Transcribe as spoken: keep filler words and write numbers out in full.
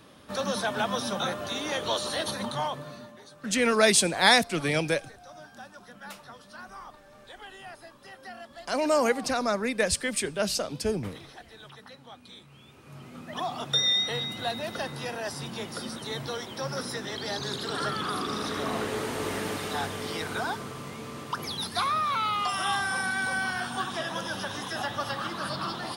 Todos hablamos sobre ti, egocéntrico. Generation after them that I don't know, every time I read that scripture it does something to me. El planeta Tierra sigue existiendo y todo se debe a nuestro sacrificio. ¿La Tierra? ¡Ah! ¿Por qué demonios existe esa cosa aquí? Nosotros